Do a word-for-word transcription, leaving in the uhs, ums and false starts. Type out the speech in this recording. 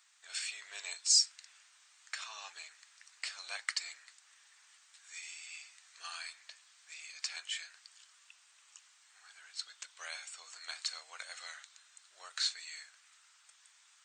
a few minutes calming, collecting the mind, the attention, whether it's with the breath or the metta, whatever works for you.